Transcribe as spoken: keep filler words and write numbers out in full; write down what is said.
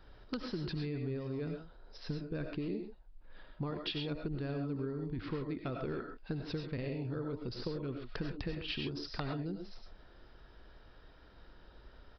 Listen to me, Amelia, said Becky, marching up and down the room before the other and surveying her with a sort of contemptuous kindness.